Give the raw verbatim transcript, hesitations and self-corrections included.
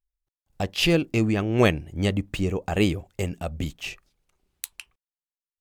Achiel ewi ang'wen nyadi piero ariyo en abich.